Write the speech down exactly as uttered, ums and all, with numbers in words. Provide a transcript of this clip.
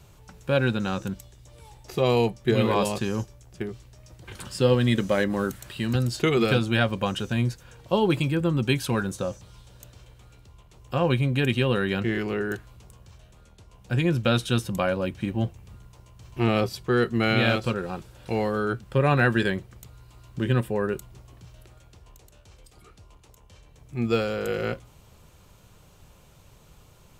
Better than nothing. So yeah, we, we lost, lost two. Two. So we need to buy more humans. Two of them. Because we have a bunch of things. Oh, we can give them the big sword and stuff. Oh, we can get a healer again. Healer. I think it's best just to buy like people. Uh, spirit mask. Yeah, put it on. Or put on everything. We can afford it. The